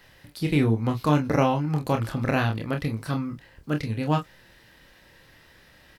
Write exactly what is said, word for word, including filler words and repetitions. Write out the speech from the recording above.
คิริวมังกรร้องมังกรคำรามเนี่ยมันถึงคำมันถึงเรียกว่า